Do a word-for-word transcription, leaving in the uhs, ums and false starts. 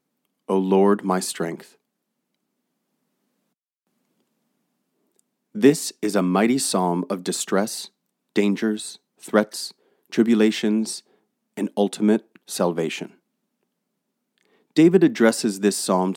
O Lord, my strength. This is a mighty psalm of distress, dangers, threats, tribulations, and ultimate salvation. David addresses this psalm